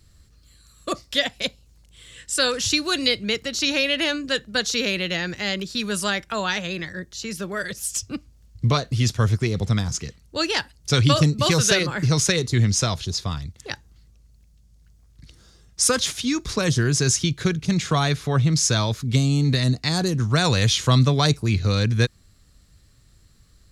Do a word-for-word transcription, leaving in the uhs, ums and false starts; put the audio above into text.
Okay. So she wouldn't admit that she hated him, but she hated him. And he was like, oh, I hate her. She's the worst. But he's perfectly able to mask it. Well, yeah. So he Bo- can he'll say it, he'll say it to himself just fine. Yeah. Such few pleasures as he could contrive for himself gained an added relish from the likelihood that